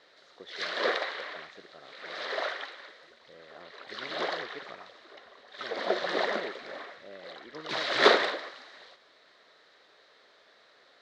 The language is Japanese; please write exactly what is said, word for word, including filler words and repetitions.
少し話せるかなと思います。えー、あ自分の中でいけるかな。まあ、自分の中でですね、えー、いろんな